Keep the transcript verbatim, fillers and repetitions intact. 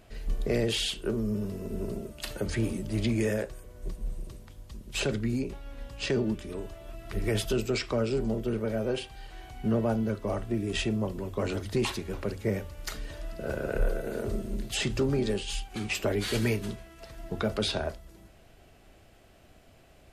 es, en fi, diria, servir, ser útil. Aquestes dues coses moltes vegades no van d'acord, diguéssim, amb la cosa artística, perquè eh, si tu mires històricament el que ha passat,